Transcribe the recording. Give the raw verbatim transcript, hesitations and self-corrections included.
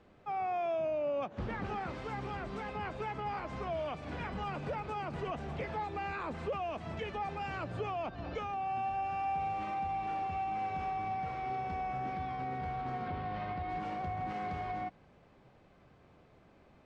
É nosso, é nosso, é nosso, é nosso! É nosso, é nosso! Que golaço! Que golaço! Gol!